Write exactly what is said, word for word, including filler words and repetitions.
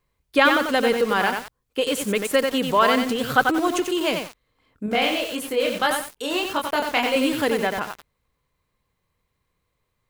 کیا مطلب ہے تمہارا کہ اس مکسر کی وارنٹی ختم ہو چکی ہے؟ میں نے اسے بس ایک ہفتہ پہلے ہی خریدا تھا!